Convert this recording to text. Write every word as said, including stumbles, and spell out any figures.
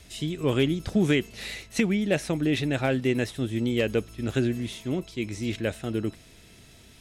fit Aurélie Trouvé. C'est oui, l'Assemblée générale des Nations unies adopte une résolution qui exige la fin de l'occupation